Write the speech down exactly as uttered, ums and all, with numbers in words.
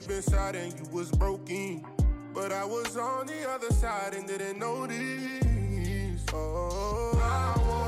inside and you was broken, but I was on the other side and didn't notice. Oh, I